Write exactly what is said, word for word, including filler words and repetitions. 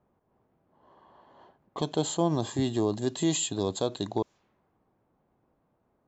катасонов видео две тысячи двадцатый год